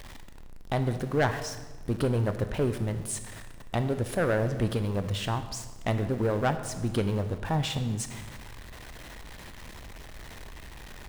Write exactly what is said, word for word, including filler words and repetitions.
End of the grass, beginning of the pavements. End of the furrows, beginning of the shops. End of the wheelwrights, beginning of the passions.